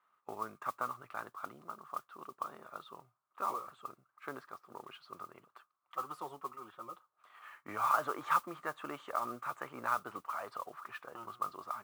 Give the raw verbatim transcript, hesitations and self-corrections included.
und habe da noch eine kleine Pralinenmanufaktur dabei. Also ja, cool. Also ein schönes gastronomisches Unternehmen. Also du bist auch super glücklich damit? Ja, also ich habe mich natürlich ähm, tatsächlich ein bisschen breiter aufgestellt, mhm. muss man so sagen.